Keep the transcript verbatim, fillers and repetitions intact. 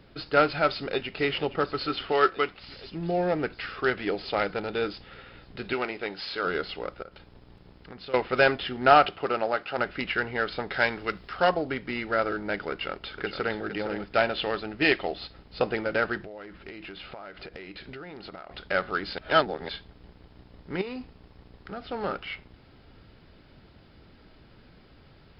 This does have some educational purposes for it, but it's more on the trivial side than it is to do anything serious with it. And so for them to not put an electronic feature in here of some kind would probably be rather negligent, considering we're dealing with dinosaurs and vehicles, something that every boy ages five to eight dreams about every single day. Me? Not so much.